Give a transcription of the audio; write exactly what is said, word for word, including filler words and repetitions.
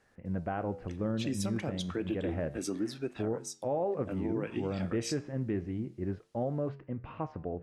in the battle to learn new things and get ahead. As Elizabeth Harris For all of you who are ambitious and busy, it is almost impossible